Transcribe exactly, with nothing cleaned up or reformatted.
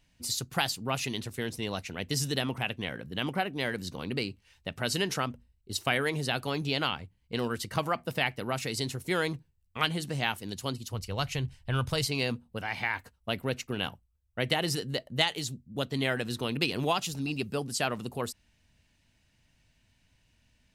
to suppress Russian interference in the election, right? This is the Democratic narrative. The Democratic narrative is going to be that President Trump is firing his outgoing D N I in order to cover up the fact that Russia is interfering on his behalf in the twenty twenty election and replacing him with a hack like Rich Grenell, right? That is that is what the narrative is going to be. And watch as the media build this out over the course